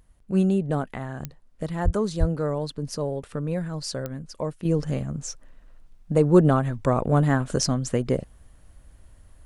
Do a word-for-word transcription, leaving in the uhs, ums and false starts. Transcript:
We need not add that had those young girls been sold for mere house servants or field hands, they would not have brought one half the sums they did.